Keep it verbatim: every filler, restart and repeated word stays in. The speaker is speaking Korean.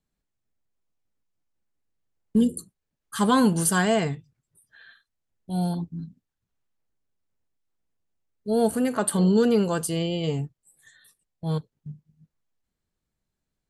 음, 가방 무사해. 어, 어, 그러니까 전문인 거지. 어,